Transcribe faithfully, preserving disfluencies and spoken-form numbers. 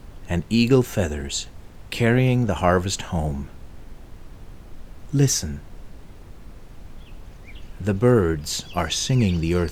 and eagle feathers, carrying the harvest home. Listen. The birds are singing the earth